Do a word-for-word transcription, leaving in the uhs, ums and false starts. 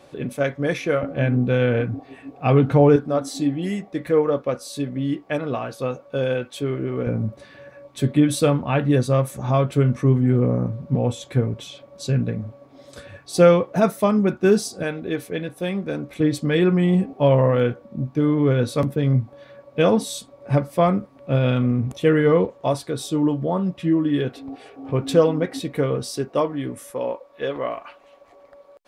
in fact, measure, and uh, I will call it not C V decoder, but C V analyzer uh, to um, to give some ideas of how to improve your Morse code sending. So have fun with this, and if anything, then please mail me or uh, do uh, something else. Have fun. Um, cheerio. Oscar Zulu one Juliet Hotel Mexico C W forever.